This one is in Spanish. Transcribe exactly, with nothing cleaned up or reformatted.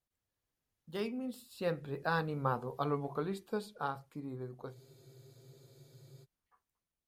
James siempre ha animado a los vocalistas a adquirir educación musical.